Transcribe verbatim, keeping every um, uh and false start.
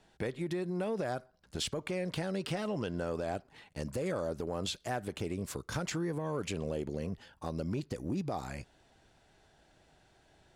Bet you didn't know that. The Spokane County cattlemen know that, and they are the ones advocating for country of origin labeling on the meat that we buy.